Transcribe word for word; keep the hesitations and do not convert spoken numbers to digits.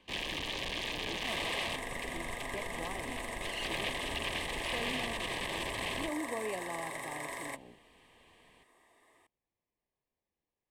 get wild. So, you know, you know, we worry a lot about, you know,